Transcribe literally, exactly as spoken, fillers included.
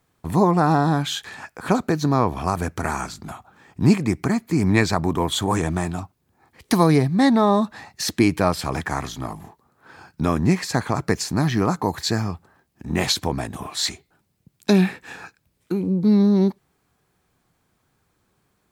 Voláš? Chlapec mal v hlave prázdno. Nikdy predtým nezabudol svoje meno. Tvoje meno? Spýtal sa lekár znovu. No nech sa chlapec snažil ako chcel, nespomenul si. Eh, mm,